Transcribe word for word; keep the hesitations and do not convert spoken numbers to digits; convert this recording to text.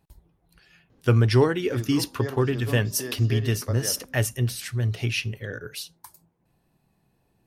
The majority of these purported events can be dismissed as instrumentation errors.